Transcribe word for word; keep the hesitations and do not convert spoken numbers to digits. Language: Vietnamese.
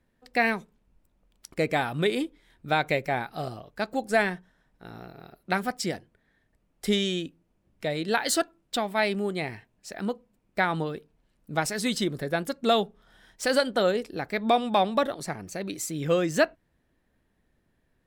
cao, kể cả ở Mỹ và kể cả ở các quốc gia uh, đang phát triển, thì cái lãi suất cho vay mua nhà sẽ mức cao mới và sẽ duy trì một thời gian rất lâu, sẽ dẫn tới là cái bong bóng bất động sản sẽ bị xì hơi rất